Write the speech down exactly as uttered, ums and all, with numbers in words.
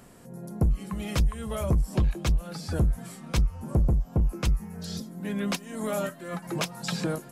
Give me a hero for myself. In the mirror of myself.